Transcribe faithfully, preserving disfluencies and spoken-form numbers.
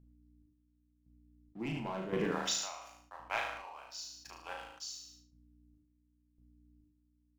We migrated our stuff from macOS to Linux.